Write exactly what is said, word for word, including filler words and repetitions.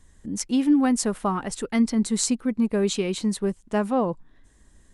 even went so far as to enter into secret negotiations with Davos.